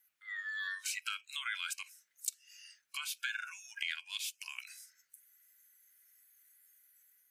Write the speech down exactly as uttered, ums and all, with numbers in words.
sitä norjalaista Kasper Ruudia vastaan.